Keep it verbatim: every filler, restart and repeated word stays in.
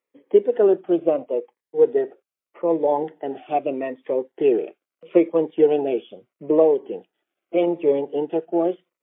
is typically presented with this prolonged and heavy menstrual period, frequent urination, bloating, pain during intercourse,